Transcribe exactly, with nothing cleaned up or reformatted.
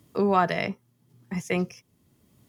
Uwade, I think.